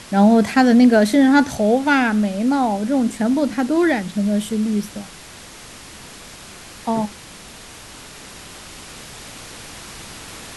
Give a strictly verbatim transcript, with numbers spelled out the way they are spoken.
然后他的那个甚至他头发、眉毛这种全部他都染成的是绿色。哦。